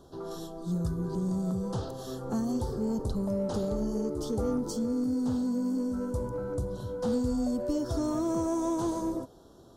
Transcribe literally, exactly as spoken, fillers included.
有你爱合同的天际，离别后